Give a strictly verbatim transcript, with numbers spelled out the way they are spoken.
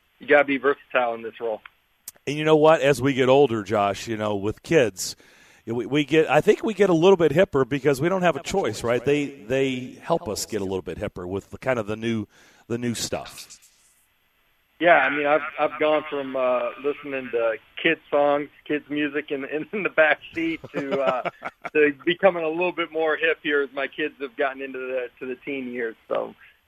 you got to be versatile in this role. And you know what? As we get older, Josh, you know, with kids, we, we get. I think we get a little bit hipper because we don't have a choice, right? They they help us get a little bit hipper with the kind of the new the new stuff. Yeah, I mean, I've I've gone from uh, listening to kids songs, kids music in, in the back seat to uh, to becoming a little bit more hip here as my kids have gotten into the to the teen years. So